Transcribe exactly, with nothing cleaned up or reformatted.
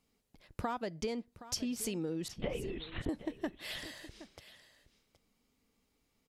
Providentissimus.